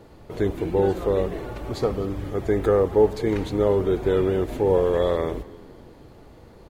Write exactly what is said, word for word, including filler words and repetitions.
I think for both, uh, what's up, man? I think uh, both teams know that they're in for uh,